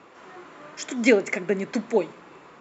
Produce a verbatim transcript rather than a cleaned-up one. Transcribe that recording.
что делать когда не тупой